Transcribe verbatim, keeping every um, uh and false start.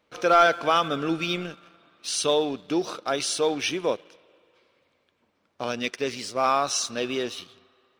která k vám mluvím, jsou duch a jsou život. Ale někteří z vás nevěří.